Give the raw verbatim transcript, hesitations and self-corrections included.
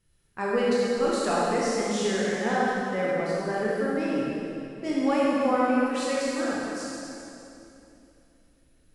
I went to the post office, and sure enough, there was a letter for me. Been waiting for me for six months.